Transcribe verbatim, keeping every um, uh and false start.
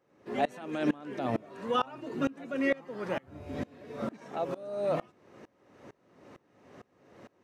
ऐसा मैं मानता हूँ। दोबारा मुख्यमंत्री बनेगा तो हो जाएगा। अब